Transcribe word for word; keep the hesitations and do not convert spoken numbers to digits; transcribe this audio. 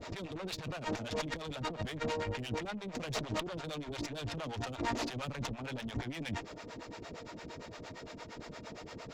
Tomar destacar a las clínicas de la C O F E que el plan de infraestructuras de la Universidad de Zaragoza se va a retomar el año que viene.